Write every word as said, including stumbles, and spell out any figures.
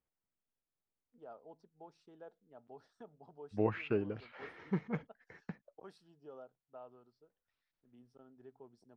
Ya o tip boş şeyler ya boş bo- boş şeyler Boş demeyeyim ama şeyler. boş video boş videolar daha doğrusu bir insanın direkt hobisine